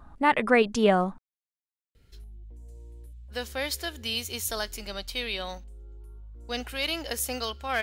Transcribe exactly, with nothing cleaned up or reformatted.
Not a great deal. The first of these is selecting a material. When creating a single part,